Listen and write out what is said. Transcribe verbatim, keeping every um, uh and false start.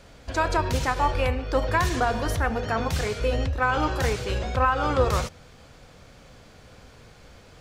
Cocok dicatokin, tuh kan bagus rambut kamu keriting, terlalu keriting, terlalu lurus.